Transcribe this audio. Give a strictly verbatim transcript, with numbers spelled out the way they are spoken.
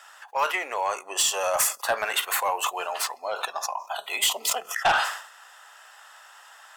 Well, I do know it was uh, ten minutes before I was going home from work, and I thought, I'd do something.